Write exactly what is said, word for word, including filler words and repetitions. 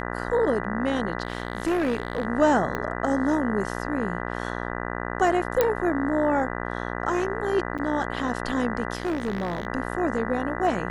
could manage very well alone with three. But if there were more, I might not have time to kill them all before they ran away.